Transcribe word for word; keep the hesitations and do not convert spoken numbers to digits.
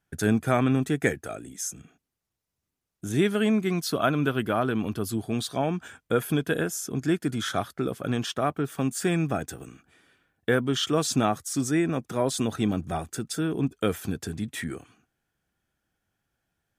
drin kamen und ihr Geld daließen. Severin ging zu einem der Regale im Untersuchungsraum, öffnete es und legte die Schachtel auf einen Stapel von zehn weiteren. Er beschloss nachzusehen, ob draußen noch jemand wartete, und öffnete die Tür.